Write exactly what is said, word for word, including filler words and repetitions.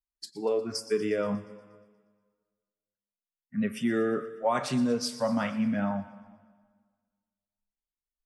below this video. And if you're watching this from my email,